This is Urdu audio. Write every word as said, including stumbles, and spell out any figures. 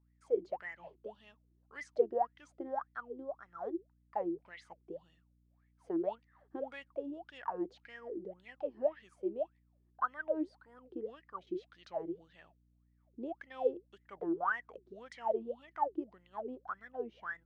سے جگہ رہتے ہیں اس جگہ کس طرح امن و امان قائم کر سکتے ہیں۔ سامعین، ہم دیکھتے ہیں کہ آج کل دنیا کے ہر حصے میں امن اور سکون کے لیے کوشش کی جا رہی ہے۔ نئے نئے اقدامات کیے جا رہے ہیں تاکہ دنیا میں امن اور شانتی